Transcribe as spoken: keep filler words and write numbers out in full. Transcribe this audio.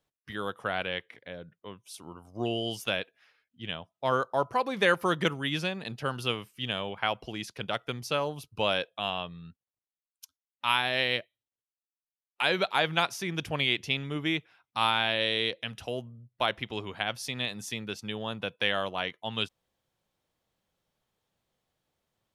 bureaucratic and uh, sort of rules that, you know, are are probably there for a good reason in terms of, you know, how police conduct themselves. But um, I, I've I've not seen the twenty eighteen movie. I am told by people who have seen it and seen this new one that they are like almost